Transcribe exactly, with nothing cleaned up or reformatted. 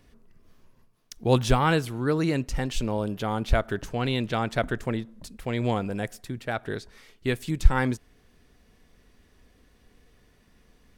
Well, John is really intentional in John chapter twenty and John chapter twenty, twenty-one, the next two chapters. He a few times